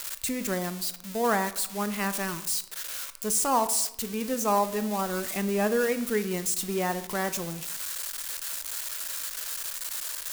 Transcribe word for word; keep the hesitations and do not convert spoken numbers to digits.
two grams, borax, one half ounce. The salts to be dissolved in water and the other ingredients to be added gradually.